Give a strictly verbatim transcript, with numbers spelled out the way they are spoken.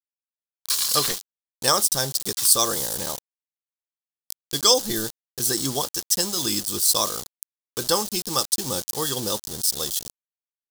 Okay, now it's time to get the soldering iron out. The goal here is that you want to tin the leads with solder, but don't heat them up too much or you'll melt the insulation.